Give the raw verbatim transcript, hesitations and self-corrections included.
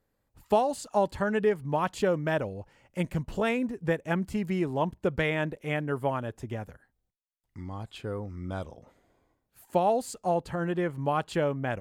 false alternative macho metal and complained that M T V lumped the band and Nirvana together. Macho metal. False alternative macho metal.